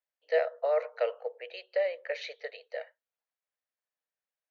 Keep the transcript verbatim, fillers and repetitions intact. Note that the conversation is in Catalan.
or, calcopirita i cassiterita.